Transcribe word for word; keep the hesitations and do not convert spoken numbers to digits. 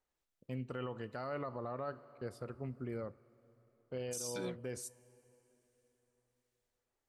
entre lo que cabe la palabra que ser cumplidor. Pero Sí, des-